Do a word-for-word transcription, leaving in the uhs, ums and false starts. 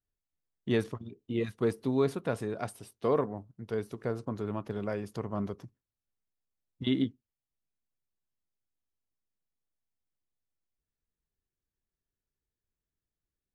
Y después, y después tú eso te hace hasta estorbo. Entonces tú qué haces con todo ese material ahí estorbándote. Y, y